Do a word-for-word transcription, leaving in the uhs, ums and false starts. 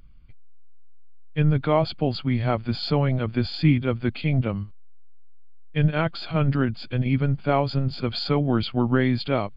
In the Gospels we have the sowing of the seed of the kingdom. In Acts hundreds and even thousands of sowers were raised up.